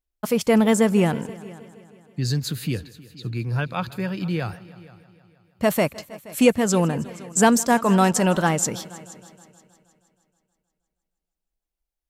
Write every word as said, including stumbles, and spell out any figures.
Darf ich denn reservieren? Wir sind zu viert. So gegen halb acht wäre ideal. Perfekt. Vier Personen. Samstag um neunzehn Uhr dreißig.